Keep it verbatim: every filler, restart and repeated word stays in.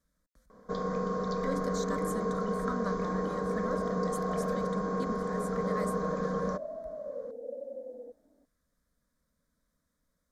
Durch das Stadtzentrum von Vandalia verläuft in West-Ost-Richtung ebenfalls eine Eisenbahnlinie.